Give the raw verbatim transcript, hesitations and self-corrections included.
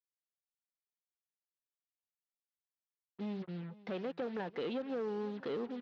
Ừm, thì nói chung là, kiểu, giống như, kiểu